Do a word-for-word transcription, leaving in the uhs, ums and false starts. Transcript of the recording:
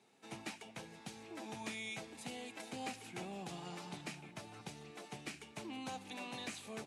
We take the floor. Nothing is for